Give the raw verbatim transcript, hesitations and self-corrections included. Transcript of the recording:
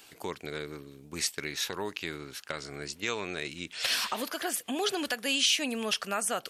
рекордно быстрые сроки, сказано, сделано. И... А вот как раз можно мы тогда еще немножко назад